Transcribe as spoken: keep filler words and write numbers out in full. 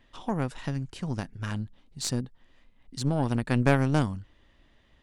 horror of having killed that man, he said, is more than I can bear alone.